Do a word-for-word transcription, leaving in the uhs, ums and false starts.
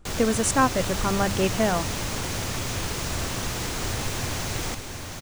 There was a stoppage upon Ludgate Hill.